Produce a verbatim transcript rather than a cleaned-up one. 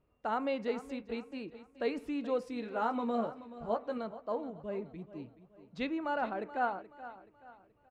तामे जैसी प्रीति तैसी जो श्री राम होत न तौ भय भीति। जेवी मारा हाड़का